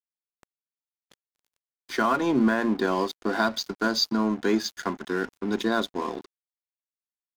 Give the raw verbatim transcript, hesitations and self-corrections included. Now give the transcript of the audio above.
Johnny Mandel is perhaps the best known bass trumpeter from the jazz world.